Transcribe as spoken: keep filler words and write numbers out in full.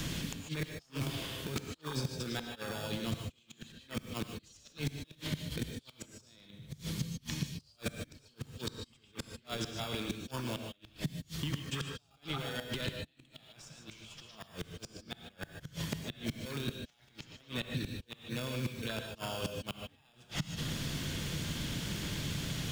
It doesn't matter at all. You don't change your tune up, you don't reset anything. It's the same. So I think this report feature with guys out in the form line, you can just stop anywhere and get gas and just drive. It doesn't matter. And you go to the track and train it, and no input ethanol is much.